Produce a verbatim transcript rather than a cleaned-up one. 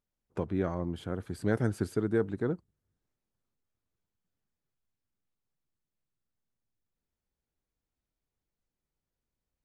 طبيعة مش عارف إيه. سمعت عن السلسلة دي قبل كده؟